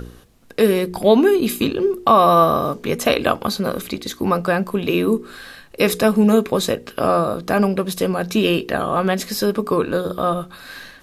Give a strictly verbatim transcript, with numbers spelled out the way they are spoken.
øh, grumme i film og bliver talt om og sådan noget, fordi det skulle man gerne kunne leve efter hundrede procent, og der er nogen, der bestemmer diæter, og man skal sidde på gulvet, og